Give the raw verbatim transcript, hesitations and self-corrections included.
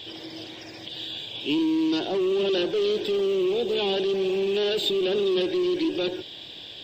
إن أول بيت وضع للناس للذي ببكر